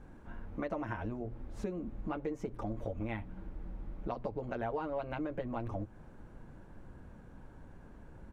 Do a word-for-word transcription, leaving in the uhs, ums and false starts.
ไม่ต้องมาหาลูกซึ่งมันเป็นสิทธิ์ของผมไงเราตกลงกันแล้วว่าวันนั้นมันเป็นวันของ